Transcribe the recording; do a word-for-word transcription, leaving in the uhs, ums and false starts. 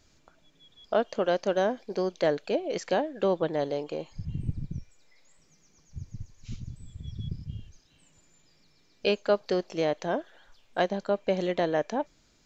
और थोड़ा थोड़ा दूध डाल के इसका डो बना लेंगे। एक कप दूध लिया था, आधा कप पहले डाला था,